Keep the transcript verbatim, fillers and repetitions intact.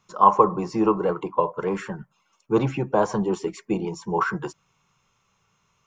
is offered by Zero Gravity Corporation, very few passengers experience motion distress.